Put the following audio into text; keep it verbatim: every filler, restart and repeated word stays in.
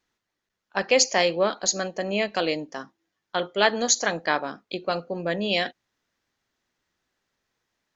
Aquesta aigua es mantenia calenta, el plat no es trencava i quan convenia